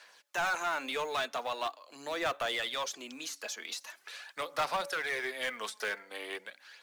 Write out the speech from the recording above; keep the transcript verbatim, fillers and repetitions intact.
tähän jollain tavalla nojata, ja jos, niin mistä syistä? No tämä Factory Gatein ennuste, niin